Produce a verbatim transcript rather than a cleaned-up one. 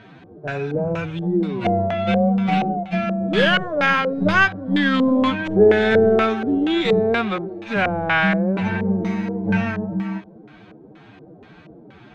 I love you. Yeah, I love you till the end of time.